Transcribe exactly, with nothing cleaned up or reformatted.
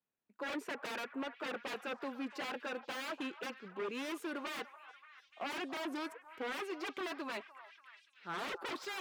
कोण सकारात्मक करपाचो तूं विचार करता ही एक बरी सुरवात. अर्द झूज थंयच जिखलें तुवें. हांव खोशी